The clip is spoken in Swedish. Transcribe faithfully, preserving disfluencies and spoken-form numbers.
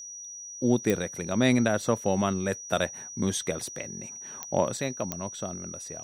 otillräckliga mängder så får man lättare muskelspänning. Och sen kan man också använda sig av